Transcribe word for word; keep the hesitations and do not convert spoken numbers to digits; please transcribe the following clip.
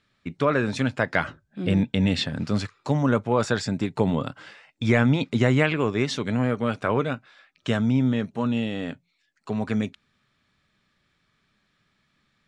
y toda la atención está acá, mm. en, en ella. Entonces, ¿cómo la puedo hacer sentir cómoda? Y a mí, y hay algo de eso que no me había dado cuenta hasta ahora, que a mí me pone como que me